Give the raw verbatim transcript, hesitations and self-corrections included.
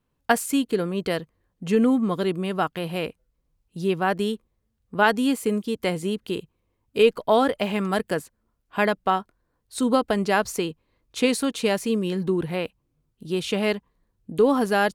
اسی کلومیٹر جنوب مغرب میں واقع ہے یہ وادی وادی سندھ کی تہذیب کے ایک اور اہم مرکز ہڑپہ صوبہ پنجاب سے چھ سو چھیاسی میل دور ہے یہ شہر دو ہزار